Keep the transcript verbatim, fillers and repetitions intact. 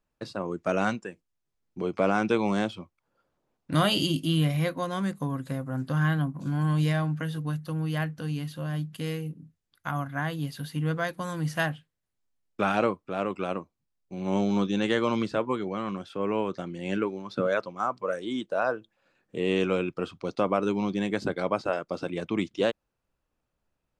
esa, voy para adelante, voy para adelante con eso. No, y, y es económico porque de pronto ajá, no, uno no lleva un presupuesto muy alto y eso hay que ahorrar y eso sirve para economizar. Claro, claro, claro. Uno, uno tiene que economizar porque, bueno, no es solo también es lo que uno se vaya a tomar por ahí y tal. Eh, lo del presupuesto aparte que uno tiene que sacar para, sa- para salir a turistear.